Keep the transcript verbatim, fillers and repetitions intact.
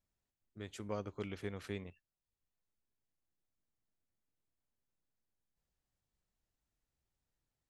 بنشوف بعض كل فين وفين يعني.